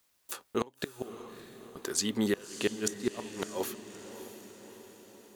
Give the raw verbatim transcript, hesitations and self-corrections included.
ruckte hoch, und der Siebenjährige riss die Augen auf.